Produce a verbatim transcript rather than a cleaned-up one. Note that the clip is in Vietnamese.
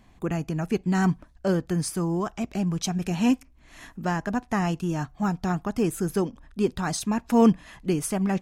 của Đài Tiếng Nói Việt Nam ở tần số ép em một trăm mê ga héc. Và các bác tài thì hoàn toàn có thể sử dụng điện thoại smartphone để xem live